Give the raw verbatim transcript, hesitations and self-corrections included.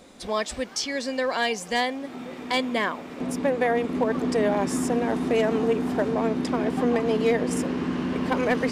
To watch with tears in their eyes then and now. It's been very important to us and our family for a long time, for many years. We come every